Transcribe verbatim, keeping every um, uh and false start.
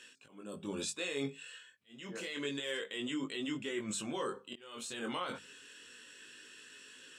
coming up doing his thing, and you yeah. came in there and you and you gave him some work. You know what I'm saying? And my